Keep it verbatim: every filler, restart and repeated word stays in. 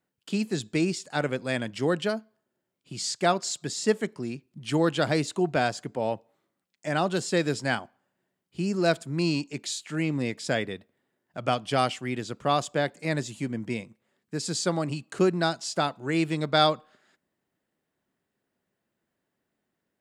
Keith is based out of Atlanta, Georgia. He scouts specifically Georgia high school basketball. And I'll just say this now. He left me extremely excited about Josh Reed as a prospect and as a human being. This is someone he could not stop raving about.